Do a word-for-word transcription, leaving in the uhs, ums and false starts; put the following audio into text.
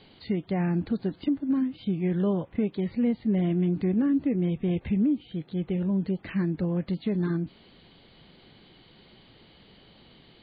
随间兔子进步那些娱乐，推给是类似呢，面对难对面被拼命世界的龙的看到的艰难。